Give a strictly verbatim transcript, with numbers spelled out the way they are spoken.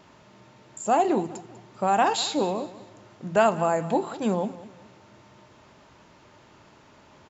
Салют, хорошо, давай бухнем.